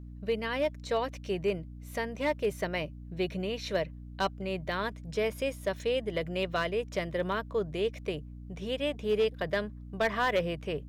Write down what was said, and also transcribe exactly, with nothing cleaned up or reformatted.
विनायक चौथ के दिन संध्या के समय विघ्नेश्वर अपने दांत जैसे सफेद लगने वाले चंद्रमा को देखते धीरे धीरे कदम बढ़ा रहे थे।